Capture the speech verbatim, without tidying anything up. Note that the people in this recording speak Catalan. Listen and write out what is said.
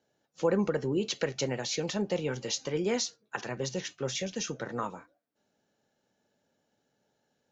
Foren produïts per generacions anteriors d'estrelles a través d'explosions de supernova.